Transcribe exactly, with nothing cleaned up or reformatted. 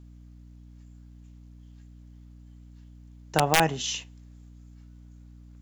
товарищ